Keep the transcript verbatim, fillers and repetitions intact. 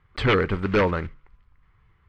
turret of the building.